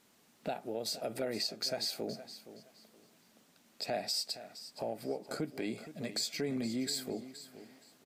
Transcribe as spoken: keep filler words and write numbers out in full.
That was a very successful test of what could be an extremely useful